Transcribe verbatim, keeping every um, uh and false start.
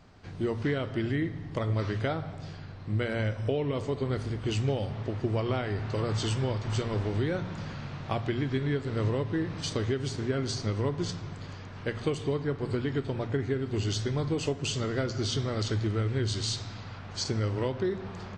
η οποία απειλεί πραγματικά με όλο αυτόν τον εθνικισμό που κουβαλάει, τον ρατσισμό, την ξενοφοβία, απειλεί την ίδια την Ευρώπη, στοχεύει στη διάλυση της Ευρώπης, εκτός του ότι αποτελεί και το μακρύ χέρι του συστήματος, όπου συνεργάζεται σήμερα σε κυβερνήσεις στην Ευρώπη